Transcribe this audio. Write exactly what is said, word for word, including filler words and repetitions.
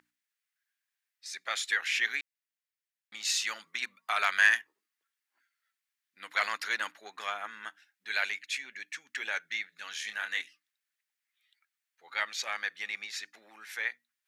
C'est Pasteur Chéri, mission Bible à la main. Nous allons entrer dans le programme de la lecture de toute la Bible dans une année. Le programme ça, mes bien-aimés, c'est pour vous le faire.